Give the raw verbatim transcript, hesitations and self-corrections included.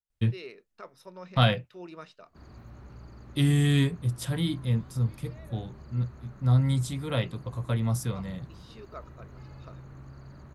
え、で、多分その辺はい。通りました。えー、え、チャリ、え、その結構な、何日ぐらいとかかかりますよあ、ね。いっしゅうかんかんかかりました。はい。